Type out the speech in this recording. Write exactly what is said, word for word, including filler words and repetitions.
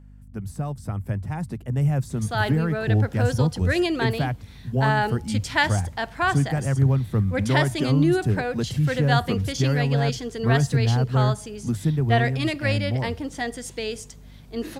themselves sound fantastic, and they have some Slide, very we wrote cool a proposal to bring in money in fact, um, to test track. a process. So we've got everyone from We're Nora testing Jones a new approach Letitia for developing fishing Stereo regulations Lab, and Marissa restoration Nadler, policies Lucinda that are integrated and, and consensus-based,